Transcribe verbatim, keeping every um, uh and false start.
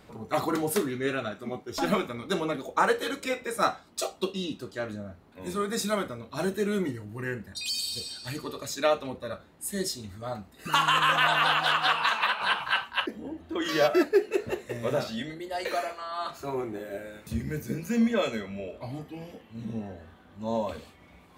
と思って、あこれもうすぐ夢占いと思って調べたの。でもなんかこう荒れてる系ってさちょっといい時あるじゃない、うん、でそれで調べたの、荒れてる海に溺れるみたいな。でああいうことかしらと思ったら精神不安定。ほんと嫌。私夢見ないからな。そうね、夢全然見ないのよもう。あ本当？もうない。